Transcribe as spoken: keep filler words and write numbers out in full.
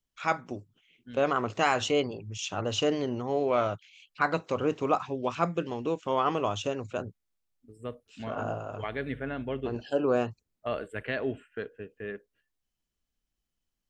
حبه. مم. فاهم؟ عملتها عشاني، مش علشان ان هو حاجة اضطريته، لا هو حب الموضوع فهو عمله عشانه فعلا. بالظبط. ما- فكان وعجبني فعلا برضو حلو يعني. اه ذكائه في في في